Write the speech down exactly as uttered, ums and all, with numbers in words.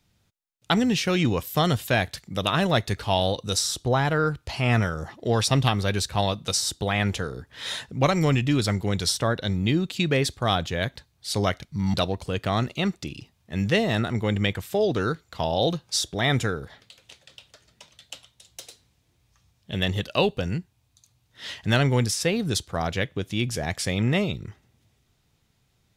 I'm going to show you a fun effect that I like to call the splatter panner, or sometimes I just call it the splanter. What I'm going to do is I'm going to start a new Cubase project, select double click on empty, and then I'm going to make a folder called splanter. And then hit open, and then I'm going to save this project with the exact same name.